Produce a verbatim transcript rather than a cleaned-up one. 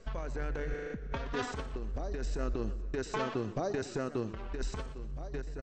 fazendo aí, vai descendo, vai descendo, descendo, vai descendo, descendo, vai descendo.